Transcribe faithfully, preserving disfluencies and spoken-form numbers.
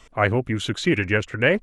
I hope you succeeded yesterday.